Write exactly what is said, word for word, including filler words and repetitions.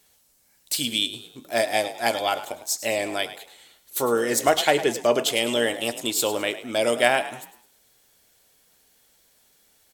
T V at, at, at a lot of points. And, like, for as much hype as Bubba Chandler and Anthony Solometo got,